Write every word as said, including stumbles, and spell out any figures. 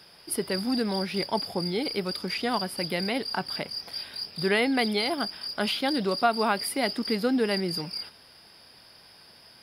C'est à vous de manger en premier et votre chien aura sa gamelle après. De la même manière, un chien ne doit pas avoir accès à toutes les zones de la maison.